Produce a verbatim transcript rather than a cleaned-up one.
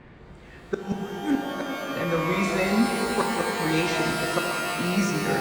The and the reason for creation is easier